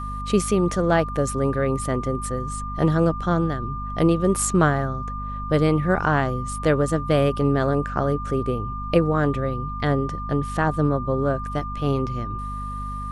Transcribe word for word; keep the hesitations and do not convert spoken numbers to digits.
She seemed to like those lingering sentences, and hung upon them, and even smiled, but in her eyes there was a vague and melancholy pleading, a wandering and unfathomable look that pained him.